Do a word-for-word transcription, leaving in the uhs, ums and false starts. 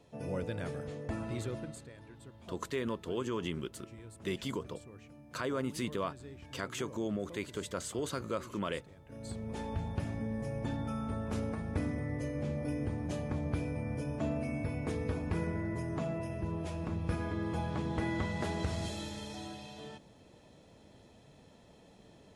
特定の登場人物、出来事、会話については脚色を目的とした創作が含まれ、